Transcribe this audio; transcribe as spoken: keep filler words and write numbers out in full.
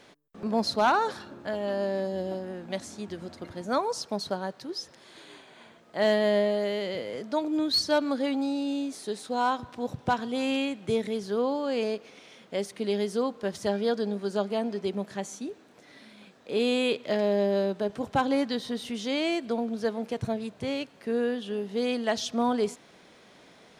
Bonsoir, euh, merci de votre présence, bonsoir à tous. Euh, donc nous sommes réunis ce soir pour parler des réseaux et est-ce que les réseaux peuvent servir de nouveaux organes de démocratie. Et euh, bah pour parler de ce sujet, donc nous avons quatre invités que je vais lâchement laisser.